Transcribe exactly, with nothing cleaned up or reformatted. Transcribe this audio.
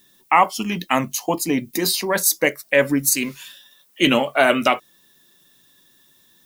absolutely and totally disrespect every team, you know, um, that